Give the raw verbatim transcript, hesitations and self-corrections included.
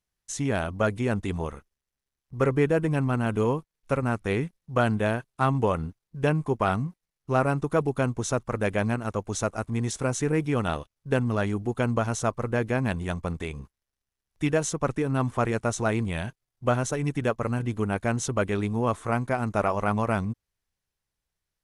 Sia bagian timur. Berbeda dengan Manado, Ternate, Banda, Ambon, dan Kupang, Larantuka bukan pusat perdagangan atau pusat administrasi regional, dan Melayu bukan bahasa perdagangan yang penting. Tidak seperti enam varietas lainnya, bahasa ini tidak pernah digunakan sebagai lingua franca antara orang-orang